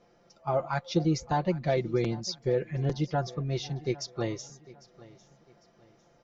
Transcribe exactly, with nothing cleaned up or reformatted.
are actually static guide vanes where energy transformation takes place.